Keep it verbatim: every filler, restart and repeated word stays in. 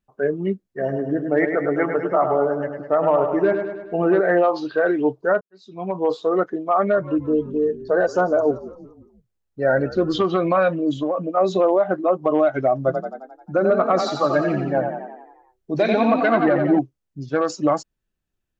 فاهمني؟ يعني من غير ما يكتب، من غير ما تتعب ولا انك تفهمها ولا كده، ومن غير اي لفظ خارج وبتاع، تحس ان هم بيوصلوا لك المعنى ب- ب- ب- بطريقه سهله قوي. يعني بتقدر توصل المعنى من الصغ- من اصغر واحد لاكبر واحد عامه. ده اللي انا حاسه في اغانيهم يعني، وده اللي هم كانوا بيعملوه، مش ده بس اللي حصل.